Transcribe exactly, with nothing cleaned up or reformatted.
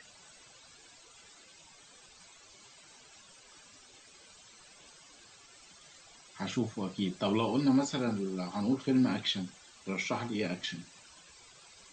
هشوفه اكيد. طب لو قلنا مثلا هنقول فيلم اكشن، رشح لي ايه اكشن؟